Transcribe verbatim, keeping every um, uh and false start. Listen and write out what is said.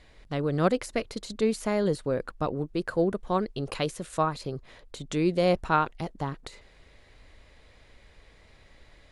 They were not expected to do sailors' work, but would be called upon, in case of fighting, to do their part at that.